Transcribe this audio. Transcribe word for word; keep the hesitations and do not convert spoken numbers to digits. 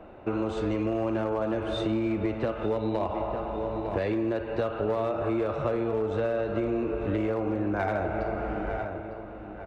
المسلمون ونفسي بتقوى الله، فإن التقوى هي خير زاد ليوم المعاد.